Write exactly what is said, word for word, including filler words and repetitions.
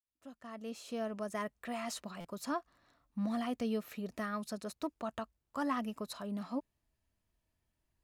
प्रकारले सेयर बजार क्र्यास भएको छ, मलाई त यो फिर्ता आउँछ जस्तो पटक्क लागेको छैन हौ।